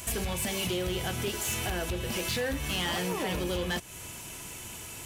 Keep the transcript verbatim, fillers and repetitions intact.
Then we'll send you daily updates uh, with a picture and oh. kind of a little message.